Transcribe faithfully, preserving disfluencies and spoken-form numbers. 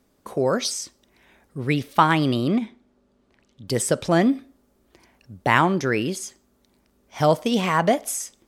course, refining, discipline, boundaries, healthy habits,